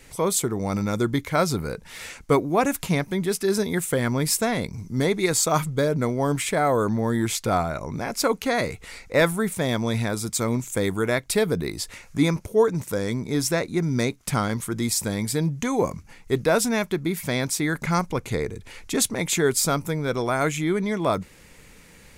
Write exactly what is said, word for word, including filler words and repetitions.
closer to one another because of it. But what if camping just isn't your family's thing? Maybe a soft bed and a warm shower are more your style, and that's okay. Every family has its own favorite activities. The important thing is that you make time for these things and do them. It doesn't have to be fancy or complicated. Just make sure it's something that allows you and your loved